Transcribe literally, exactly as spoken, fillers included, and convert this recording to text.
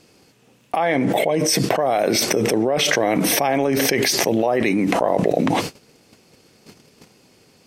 I am quite surprised that the restaurant finally fixed the lighting problem.